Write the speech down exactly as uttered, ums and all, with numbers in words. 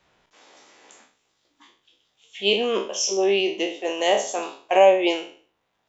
фильм с луи де фюнесом раввин